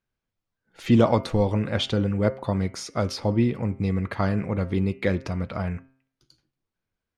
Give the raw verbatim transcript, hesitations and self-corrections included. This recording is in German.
Viele Autoren erstellen Webcomics als Hobby und nehmen kein oder wenig Geld damit ein.